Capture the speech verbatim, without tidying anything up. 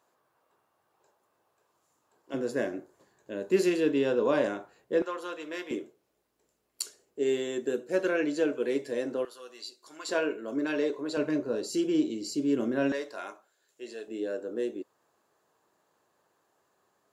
Understand? Uh, this is the other way, uh, and also the maybe uh, the Federal Reserve rate and also the commercial nominal rate, commercial bank uh, C B C B nominal rate uh, is uh, the uh, the maybe.